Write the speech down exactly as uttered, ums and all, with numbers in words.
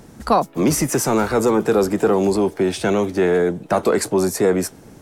Ko? My síce sa nachádzame teraz v Gitarovom múzeu v Piešťanoch, kde táto expozícia je